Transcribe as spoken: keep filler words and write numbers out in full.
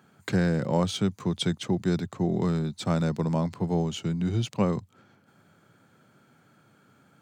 kan også på techtopia punktum d k øh, tegne abonnement på vores øh, nyhedsbrev.